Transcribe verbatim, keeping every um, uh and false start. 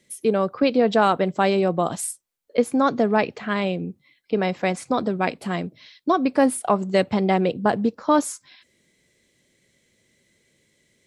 you know, quit your job and fire your boss. It's not the right time. Okay, my friends, not the right time. Not because of the pandemic, but because